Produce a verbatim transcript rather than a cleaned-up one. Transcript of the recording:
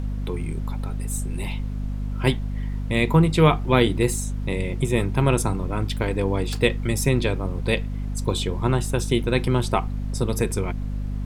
という方ですね。はい、えー、こんにちは、Y です。えー、以前田村さんのランチ会でお会いしてメッセンジャーなので少しお話しさせていただきました。その説は